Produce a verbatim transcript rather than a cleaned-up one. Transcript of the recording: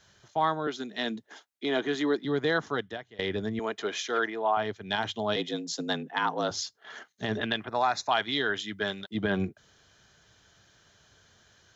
farmers and, and you know, because you were you were there for a decade, and then you went to Assurity Life and National Agents, and then Atlas, and and then for the last five years you've been you've been